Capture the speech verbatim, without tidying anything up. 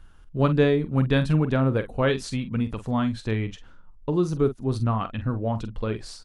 One day, when Denton went down to that quiet seat beneath the flying stage, Elizabeth was not in her wonted place.